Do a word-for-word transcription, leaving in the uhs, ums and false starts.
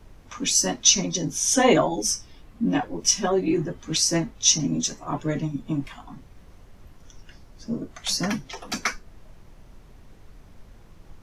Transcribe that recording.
percent change in sales, and that will tell you the percent change of operating income. So the percent